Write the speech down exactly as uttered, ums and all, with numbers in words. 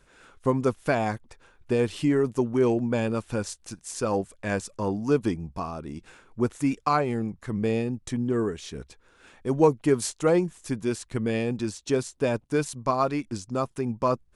from the fact that here the will manifests itself as a living body, with the iron command to nourish it. And what gives strength to this command is just that this body is nothing but